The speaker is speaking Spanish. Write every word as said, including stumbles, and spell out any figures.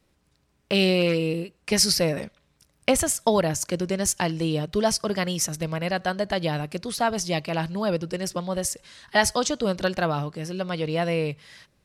eh, ¿qué sucede? Esas horas que tú tienes al día, tú las organizas de manera tan detallada que tú sabes ya que a las nueve tú tienes, vamos a decir, a las ocho tú entras al trabajo, que es la mayoría de,